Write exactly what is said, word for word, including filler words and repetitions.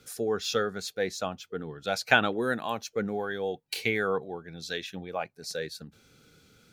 for service-based entrepreneurs. That's kind of, we're an entrepreneurial care organization, we like to say some.